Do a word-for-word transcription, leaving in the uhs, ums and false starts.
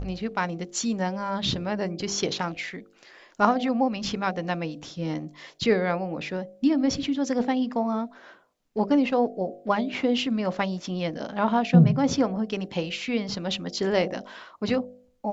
你就把你的技能啊什么的你就写上去，然后就莫名其妙的那么一天，就有人问我说你有没有兴趣做这个翻译工啊？我跟你说我完全是没有翻译经验的，然后他说没关系，我们会给你培训什么什么之类的，我就